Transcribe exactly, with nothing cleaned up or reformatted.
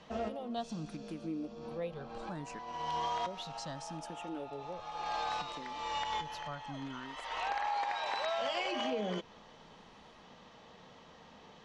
You know, nothing could give me greater pleasure or success in such a noble work. With sparkling eyes. Thank you.